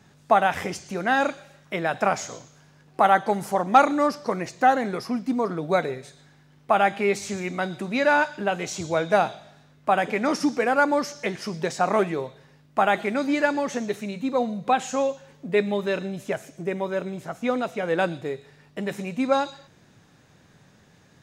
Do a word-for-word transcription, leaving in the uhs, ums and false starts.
para gestionar el atraso, para conformarnos con estar en los últimos lugares, para que se mantuviera la desigualdad, para que no superáramos el subdesarrollo, para que no diéramos, en definitiva, un paso de modernización hacia adelante. En definitiva,